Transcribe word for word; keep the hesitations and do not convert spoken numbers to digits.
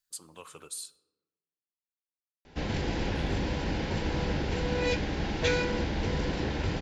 بس الموضوع خلص.